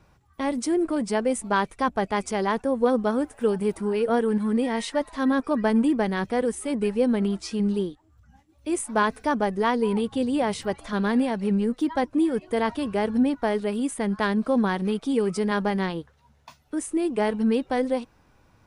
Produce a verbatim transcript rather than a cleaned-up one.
अर्जुन को जब इस बात का पता चला तो वह बहुत क्रोधित हुए और उन्होंने अश्वत्थामा को बंदी बनाकर उससे दिव्य मणि छीन ली। इस बात का बदला लेने के लिए अश्वत्थामा ने अभिमन्यु की पत्नी उत्तरा के गर्भ में पल रही संतान को मारने की योजना बनाई। उसने गर्भ में पल रही